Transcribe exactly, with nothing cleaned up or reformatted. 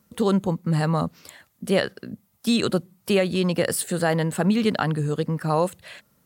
Turnpumpenhammer, der die oder derjenige es für seinen Familienangehörigen kauft,